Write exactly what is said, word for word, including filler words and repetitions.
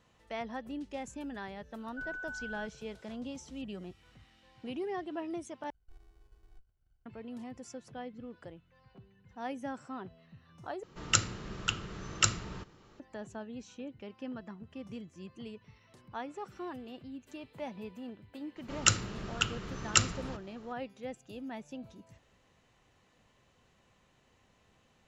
पहला दिन कैसे मनाया, तमाम तर तफसीलात शेयर करेंगे इस वीडियो में। वीडियो में आगे बढ़ने से पहले पढ़नी है तो सब्सक्राइब ज़रूर करें। आयज़ा खान तस्वीर शेयर करके मदाहों के दिल जीत लिए। आयज़ा खान ने ईद के पहले दिन पिंक ड्रेस में और जबकि दानिश तैमूर ने वाइट ड्रेस की मैचिंग की।